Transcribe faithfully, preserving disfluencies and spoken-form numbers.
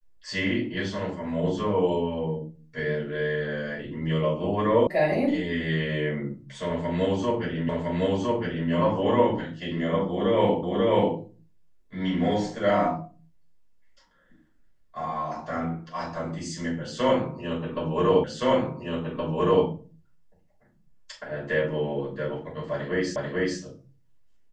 Sì, io sono famoso per eh, il mio lavoro Ok, e sono famoso per il mio, famoso per il mio lavoro perché il mio lavoro, lavoro mi mostra a, tan- a tantissime persone. Io che lavoro, persone, io che lavoro eh, devo, devo proprio fare questo, fare questo.